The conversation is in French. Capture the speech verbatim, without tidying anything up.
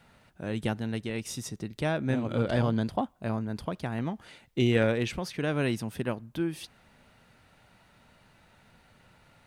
Euh, les Gardiens de la Galaxie, c'était le cas. Même Iron Man, euh, Iron Man trois. Iron Man trois, carrément. Et, euh, et je pense que là, voilà, ils ont fait leurs deux films.